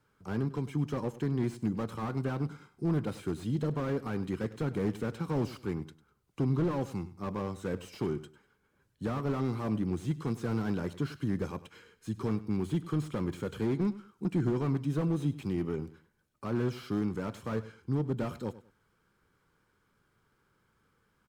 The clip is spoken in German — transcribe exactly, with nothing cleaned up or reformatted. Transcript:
einem Computer auf den nächsten übertragen werden, ohne dass für Sie dabei ein direkter Geldwert herausspringt. Dumm gelaufen, aber selbst schuld. Jahrelang haben die Musikkonzerne ein leichtes Spiel gehabt. Sie konnten Musikkünstler mit Verträgen und die Hörer mit dieser Musik knebeln. Alles schön wertfrei, nur bedacht auf